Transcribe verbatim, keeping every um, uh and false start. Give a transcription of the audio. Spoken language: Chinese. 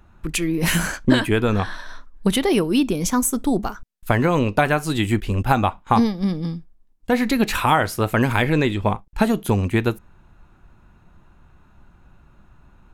不至于。你觉得呢？我觉得有一点相似度吧。反正大家自己去评判吧哈。嗯嗯嗯。但是这个查尔斯，反正还是那句话，他就总觉得